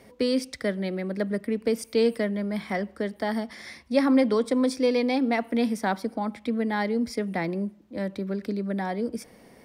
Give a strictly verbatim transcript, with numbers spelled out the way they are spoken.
Paste करने में, मतलब लकड़ी पे स्टे करने में हेल्प करता है। ये हमने दो चम्मच ले लेने हैं। मैं अपने हिसाब से क्वांटिटी बना रही हूँ, सिर्फ डाइनिंग टेबल के लिए बना रही हूँ।